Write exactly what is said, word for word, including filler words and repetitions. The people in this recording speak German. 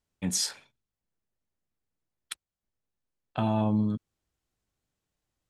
Eins. Ähm,